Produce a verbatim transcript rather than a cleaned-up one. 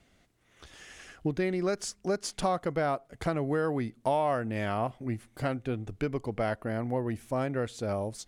Well, Danny, let's let's talk about kind of where we are now. We've kind of done the biblical background, where we find ourselves.